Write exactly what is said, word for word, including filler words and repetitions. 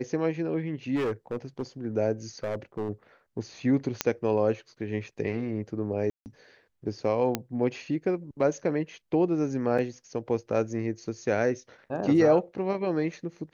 Aí você imagina hoje em dia quantas possibilidades isso abre com os filtros tecnológicos que a gente tem e tudo mais. O pessoal modifica basicamente todas as imagens que são postadas em redes sociais, É, que é o exato. que provavelmente no futuro